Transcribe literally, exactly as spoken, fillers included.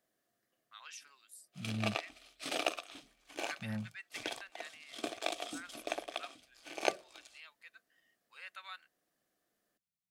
معهوش فلوس كان بيحب بنت جدا يعني اشتغل في كلاب النية وكده، وهي طبعا